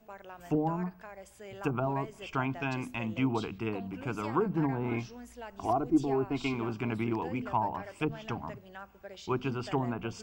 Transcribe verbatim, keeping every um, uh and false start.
form, develop, strengthen, and do what it did, because originally a lot of people were thinking it was going to be what we call a fit storm, which is a storm that just